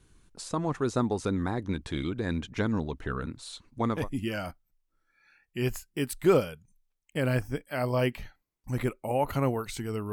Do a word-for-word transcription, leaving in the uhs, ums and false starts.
somewhat resembles in magnitude and general appearance one of our- yeah it's it's good, and I think I like like it all kind of works together